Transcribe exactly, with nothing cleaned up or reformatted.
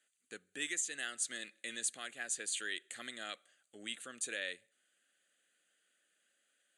The biggest announcement in this podcast history coming up a week from today.